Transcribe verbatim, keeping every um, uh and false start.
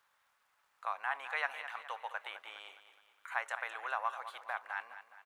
ก่อนหน้านี้ก็ยังเห็นทำตัวปกติดีใครจะไปรู้แหละว่าเขาคิดแบบนั้น